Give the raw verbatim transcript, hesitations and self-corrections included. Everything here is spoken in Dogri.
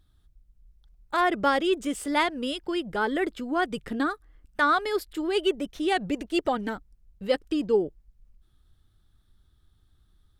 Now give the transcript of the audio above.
हर बारी जिसलै में कोई गालढ़ चूहा दिक्खनां तां में उस चूहे गी दिक्खियै बिदकी पौन्नां। व्यक्ति दो